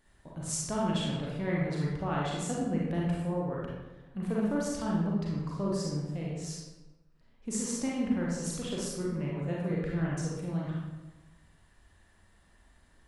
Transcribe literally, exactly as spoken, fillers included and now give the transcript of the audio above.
astonishment of hearing his reply, she suddenly bent forward, and for the first time looked him close in the face. He sustained her suspicious scrutiny with every appearance of feeling